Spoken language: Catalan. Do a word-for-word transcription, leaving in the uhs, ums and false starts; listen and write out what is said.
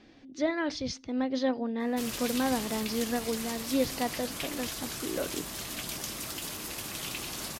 Utilitzen el sistema hexagonal en forma de grans irregulars i escates de l'estafilòrid.